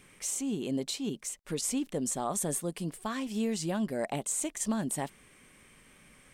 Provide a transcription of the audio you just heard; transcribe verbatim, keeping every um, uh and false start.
C in the cheeks perceived themselves as looking five years younger at six months after